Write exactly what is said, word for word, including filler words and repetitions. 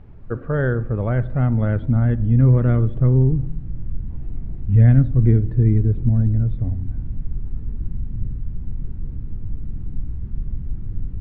For prayer for the last time last night, you know what I was told? Janice will give it to you this morning in a song.